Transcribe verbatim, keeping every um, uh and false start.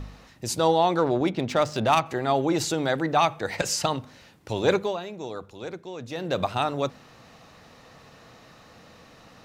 It's no longer, well, we can trust a doctor. No, we assume every doctor has some political angle or political agenda behind what